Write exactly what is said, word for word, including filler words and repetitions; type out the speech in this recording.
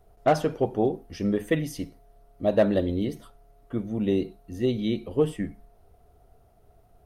À ce propos, je me félicite, madame la ministre, que vous les ayez reçus.